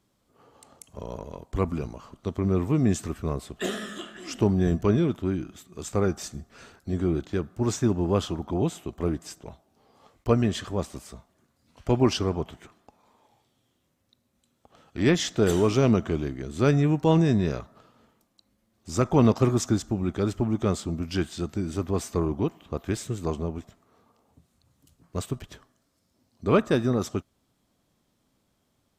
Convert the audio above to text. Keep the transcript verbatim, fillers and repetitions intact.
проблемах. Например, вы, министр финансов, что мне импонирует, вы стараетесь не, не говорить. Я просил бы ваше руководство, правительство, поменьше хвастаться, побольше работать. Я считаю, уважаемые коллеги, за невыполнение закона Кыргызской республики о республиканском бюджете за две тысячи двадцать второй год ответственность должна быть наступить. Давайте один раз хоть